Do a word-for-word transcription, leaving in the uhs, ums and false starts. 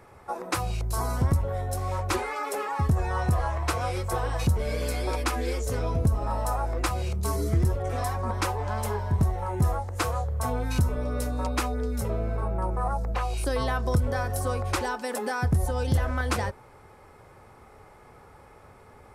Soy la bondad, soy la verdad, soy la maldad.